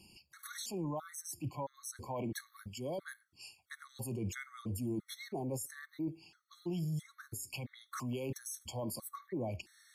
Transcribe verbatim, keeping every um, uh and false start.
The question arises because, according to the German and also the general European understanding, only humans can be creators in terms of copyright.